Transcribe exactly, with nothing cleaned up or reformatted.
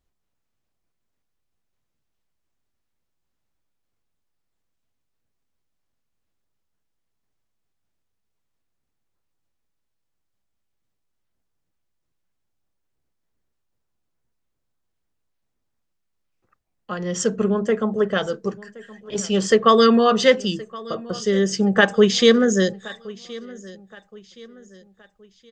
Olha, essa pergunta é complicada, porque, assim, eu sei qual é o meu objetivo. Pode parecer assim um bocado clichê, mas, eh,